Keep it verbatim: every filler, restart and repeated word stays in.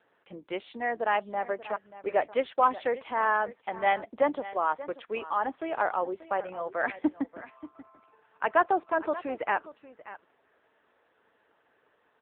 conditioner that I've never tried. We got dishwasher tabs, and then dental floss, which we honestly are always fighting over. I got those pencil trees at